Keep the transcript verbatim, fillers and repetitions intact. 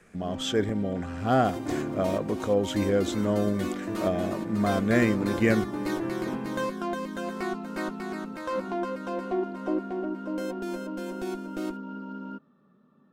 I'll set him on high uh, because he has known uh, my name. And again,